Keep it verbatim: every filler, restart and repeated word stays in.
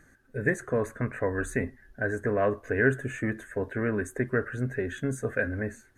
This caused controversy, as it allowed players to shoot photorealistic representations of enemies.